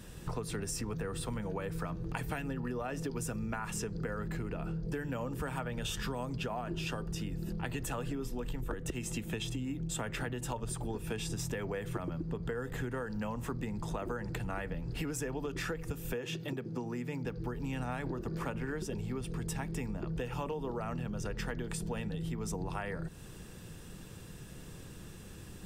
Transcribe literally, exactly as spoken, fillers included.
closer to see what they were swimming away from. I finally realized it was a massive barracuda. They're known for having a strong jaw and sharp teeth. I could tell he was looking for a tasty fish to eat, so I tried to tell the school of fish to stay away from him. But barracuda are known for being clever and conniving. He was able to trick the fish into believing that Brittany and I were the predators and he was protecting them. They huddled around him as I tried to explain that he was a liar.